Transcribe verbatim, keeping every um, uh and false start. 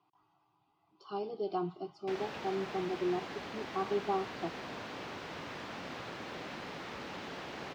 Teile der Dampferzeuger stammen von der belasteten Areva-Klasse.